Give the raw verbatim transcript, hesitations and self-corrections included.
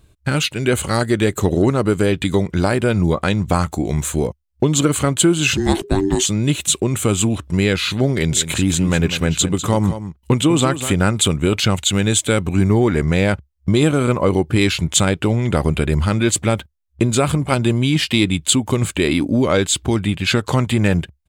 herrscht in der Frage der Corona-Bewältigung leider nur ein Vakuum vor. Unsere französischen Nachbarn lassen nichts unversucht, mehr Schwung ins Krisenmanagement zu bekommen. Und so sagt Finanz- und Wirtschaftsminister Bruno Le Maire mehreren europäischen Zeitungen, darunter dem Handelsblatt, in Sachen Pandemie stehe die Zukunft der E U als politischer Kontinent.